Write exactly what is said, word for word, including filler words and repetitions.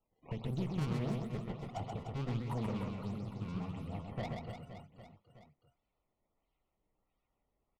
Cette décision s'est acceptée d'une condamnation.